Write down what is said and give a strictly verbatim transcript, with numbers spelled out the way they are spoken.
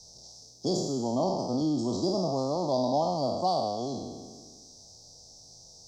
History will note that the news was given the world on the morning of Friday,